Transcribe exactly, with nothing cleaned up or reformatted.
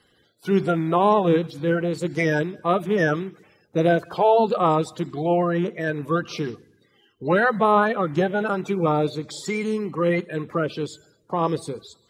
through the knowledge, there it is again, of him that hath called us to glory and virtue, whereby are given unto us exceeding great and precious promises.